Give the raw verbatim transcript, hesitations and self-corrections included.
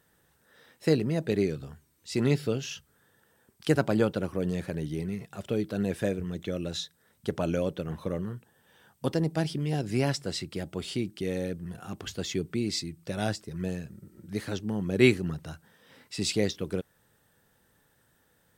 Θέλει μία περίοδο. Συνήθως και τα παλιότερα χρόνια είχαν γίνει, αυτό ήταν εφεύρημα κιόλας και παλαιότερων χρόνων, όταν υπάρχει μία διάσταση και αποχή και αποστασιοποίηση τεράστια, με διχασμό, με ρήγματα στη σχέση των κρατών.